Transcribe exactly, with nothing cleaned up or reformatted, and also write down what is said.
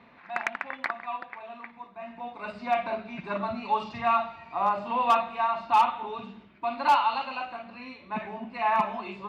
मैं Hong Kong, Macau, Kuala Lumpur, Bangkok, Russia, Turkey, Germany, Austria, Slovakia, star cruise, पंद्रह अलग अलग कंट्री मैं घूम के आया हूँ। इस